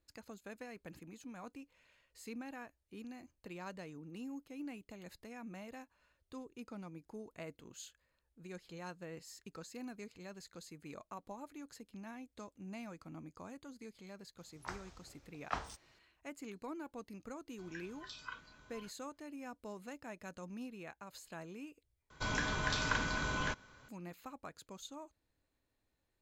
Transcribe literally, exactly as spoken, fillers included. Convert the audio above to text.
καθώς βέβαια υπενθυμίζουμε ότι σήμερα είναι τριάντα Ιουνίου και είναι η τελευταία μέρα του οικονομικού έτους δύο χιλιάδες είκοσι ένα δύο χιλιάδες είκοσι δύο. Από αύριο ξεκινάει το νέο οικονομικό έτος δύο χιλιάδες είκοσι δύο είκοσι τρία. Έτσι λοιπόν από την πρώτη Ιουλίου περισσότεροι από δέκα εκατομμύρια Αυστραλοί έχουν εφάπαξ ποσό